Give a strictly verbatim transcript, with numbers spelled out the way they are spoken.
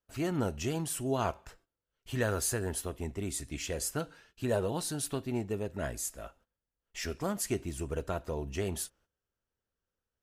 на Джеймс Уат хиляда седемстотин тридесет и шеста до хиляда осемстотин и деветнадесета. Шотландският изобретател Джеймс